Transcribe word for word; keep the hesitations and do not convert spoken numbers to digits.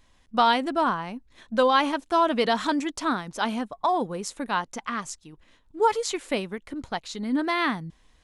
By the by, though I have thought of it a hundred times, I have always forgot to ask you, what is your favorite complexion in a man?